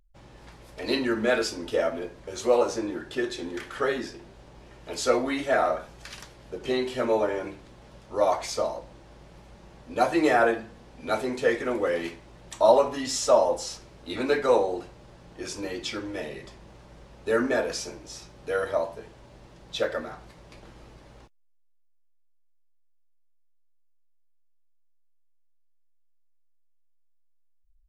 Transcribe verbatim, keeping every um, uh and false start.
and in your medicine cabinet, as well as in your kitchen, you're crazy. And so we have the pink Himalayan rock salt. Nothing added, nothing taken away. All of these salts, even the gold, is nature made. They're medicines. They're healthy. Check them out.